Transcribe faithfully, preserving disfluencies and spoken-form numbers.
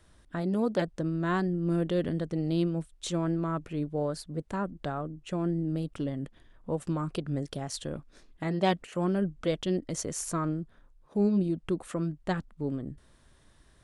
I know that the man murdered under the name of John Marbury was, without doubt, John Maitland of Market Milcaster, and that Ronald Breton is his son, whom you took from that woman.